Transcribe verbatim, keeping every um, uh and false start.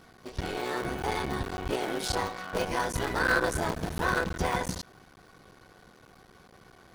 You can't have them hear shot because the mama's at the front desk.